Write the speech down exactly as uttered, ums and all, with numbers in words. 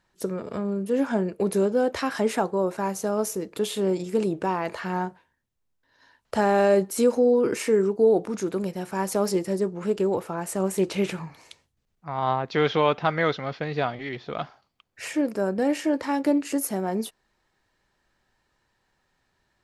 怎么，嗯，就是很，我觉得他很少给我发消息，就是一个礼拜他。他几乎是，如果我不主动给他发消息，他就不会给我发消息这种。啊，就是说他没有什么分享欲是吧？是的，但是他跟之前完全。